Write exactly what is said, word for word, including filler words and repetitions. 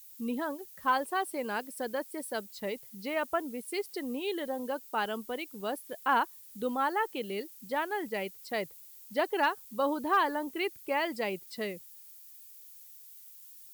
निहंग खालसा सेनाक सदस्यसभ छथि जे अपन विशिष्ट नील रङ्गक पारम्परिक वस्त्र आ दुमाला के लेल जानल जाइत छथि जकरा बहुधा अलङ्कृत कयल जाइत छै।